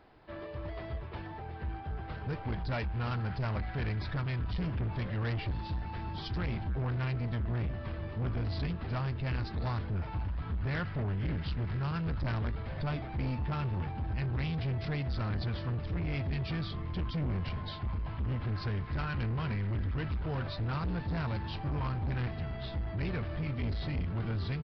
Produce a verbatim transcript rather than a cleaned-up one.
Liquid-type non-metallic fittings come in two configurations, straight or ninety degree, with a zinc die-cast lock nut. They're for use with non-metallic Type B conduit and range in trade sizes from three eighths inches to two inches. You can save time and money with Bridgeport's non-metallic screw-on connectors, made of P V C with a zinc